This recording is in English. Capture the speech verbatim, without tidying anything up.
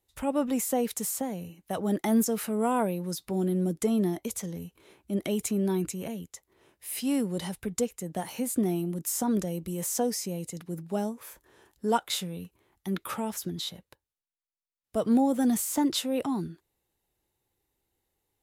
Probably safe to say that when Enzo Ferrari was born in Modena, Italy, in eighteen ninety-eight, few would have predicted that his name would someday be associated with wealth, luxury, and craftsmanship. But more than a century on,